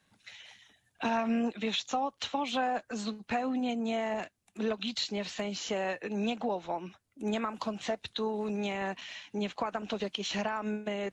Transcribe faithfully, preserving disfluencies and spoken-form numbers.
Um, wiesz co, tworzę zupełnie nie logicznie, w sensie nie głową. Nie mam konceptu, nie, nie wkładam to w jakieś ramy,